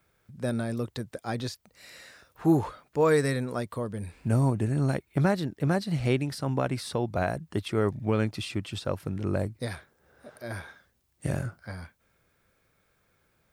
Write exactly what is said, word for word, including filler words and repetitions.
Then I looked at the, I just, whew, boy, they didn't like Corbin. No, they didn't like, imagine, imagine hating somebody so bad that you're willing to shoot yourself in the leg. Yeah. Uh, yeah. Uh,